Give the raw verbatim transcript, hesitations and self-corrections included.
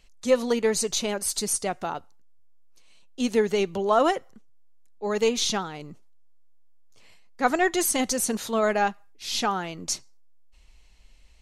give leaders a chance to step up. Either they blow it or they shine. Governor DeSantis in Florida shined.